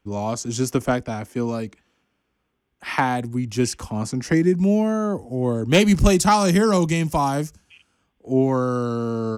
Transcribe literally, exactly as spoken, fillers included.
lost. It's just the fact that I feel like had we just concentrated more, or maybe play Tyler Hero game five, or